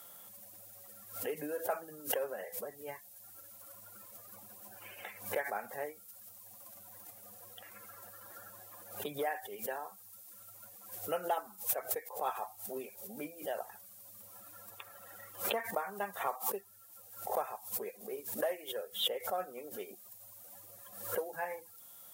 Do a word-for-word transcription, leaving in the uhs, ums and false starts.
để đưa tâm linh trở về bên giác. Các bạn thấy cái giá trị đó nó nằm trong cái khoa học quyền bí đó bạn. Các bạn đang học cái khoa học quyền bí đây rồi sẽ có những vị tu hay